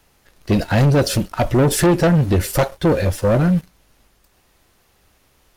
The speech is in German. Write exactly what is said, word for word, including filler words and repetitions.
Den Einsatz von Upload-Filtern de facto erfordern?